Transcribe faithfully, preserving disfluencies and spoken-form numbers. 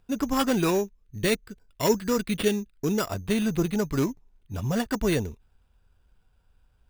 వెనుక భాగంలో deck, outdoor kitchen ఉన్న అద్దె ఇల్లు దొరికినప్పుడు నమ్మలేకపోయాను.